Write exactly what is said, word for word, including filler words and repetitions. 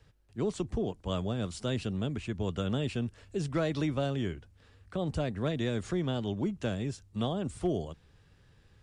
Your support by way of station membership or donation is greatly valued. Contact Radio Fremantle weekdays nine four